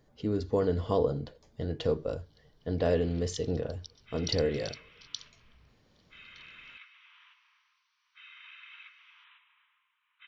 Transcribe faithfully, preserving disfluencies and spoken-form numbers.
He was born in Holland, Manitoba, and died in Mississauga, Ontario.